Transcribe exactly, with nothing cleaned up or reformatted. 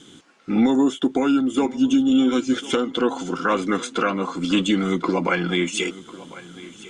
Мы выступаем за объединение таких центров в разных странах в единую глобальную сеть.